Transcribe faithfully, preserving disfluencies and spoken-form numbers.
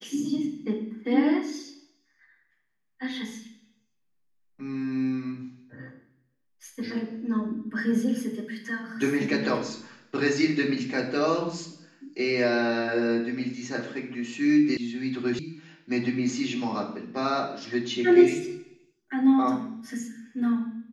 Qui c'était? Ah, je sais. Hmm, C'était pas le... Non, Brésil, c'était plus tard. C'était deux mille. deux mille quatorze. Brésil deux mille quatorze et euh, deux mille dix Afrique du Sud et dix-huit Russie. Mais deux mille six, je m'en rappelle pas. Je vais Ah, mais checker. si. Ah non, Ah, attends. Ça, c'est- Non.